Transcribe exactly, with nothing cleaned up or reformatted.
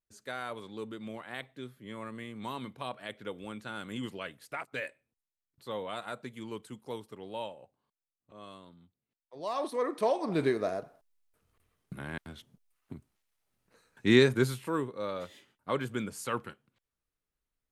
Sky was a little bit more active. You know what I mean? Mom and Pop acted up one time, and he was like, "Stop that." So I, I think you're a little too close to the law. Um, the law was the one who told them to do that. Nah, yeah, this is true. Uh, I would have just been the serpent.